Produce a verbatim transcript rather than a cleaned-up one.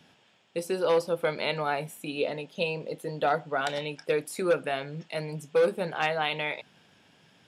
This is also from N Y C, and it came, it's in dark brown, and it, there are two of them, and it's both an eyeliner